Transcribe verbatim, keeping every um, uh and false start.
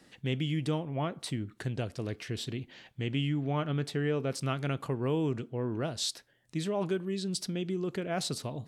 Maybe you don't want to conduct electricity. Maybe you want a material that's not going to corrode or rust. These are all good reasons to maybe look at acetal.